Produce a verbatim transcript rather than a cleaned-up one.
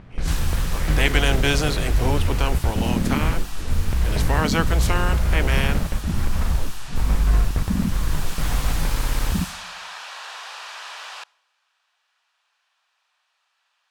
They've been in business in cahoots with them for a long time. And as far as they're concerned, hey man,